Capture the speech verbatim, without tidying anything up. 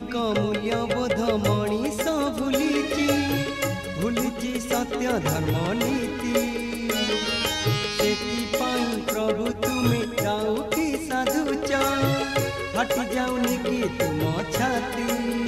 कमूल्यबोध मनीष भूलिची भूलिची सत्य धर्म नीति सेतिपाई प्रभु तुम्हें राउटी साधुच हटि जाऊनी कि तुम छाती।